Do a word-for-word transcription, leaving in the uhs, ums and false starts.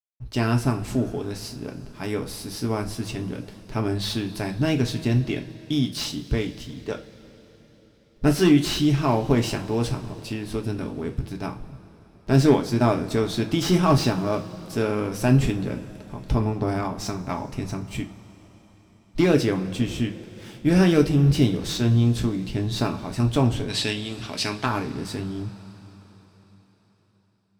加上复活的死人，还有十四万四千人，他们是在那个时间点一起被提的。那至于七号会响多长，其实说真的我也不知道，但是我知道的就是第七号响了，这三群人通通都要上到天上去。第二节我们继续，约翰又听见有声音出于天上，好像撞水的声音，好像大雷的声音。